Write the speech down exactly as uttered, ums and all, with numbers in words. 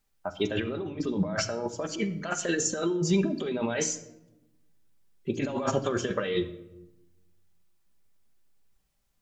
Rafinha tá jogando muito no Barça, não. Só que da seleção não desencantou ainda mais. Tem que dar o braço a torcer pra ele.